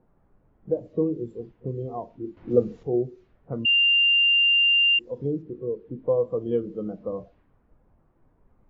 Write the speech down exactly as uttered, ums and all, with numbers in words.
that stone is opening out with Lempo Hammer, opening to uh, people familiar with the metal.